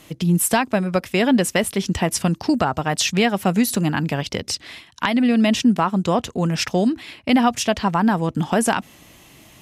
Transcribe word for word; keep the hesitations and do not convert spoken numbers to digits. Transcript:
Dienstag beim Überqueren des westlichen Teils von Kuba bereits schwere Verwüstungen angerichtet. Eine Million Menschen waren dort ohne Strom. In der Hauptstadt Havanna wurden Häuser ab